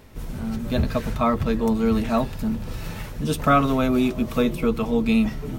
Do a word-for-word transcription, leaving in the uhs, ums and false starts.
Um, getting a couple power play goals really helped, and I'm just proud of the way we, we played throughout the whole game.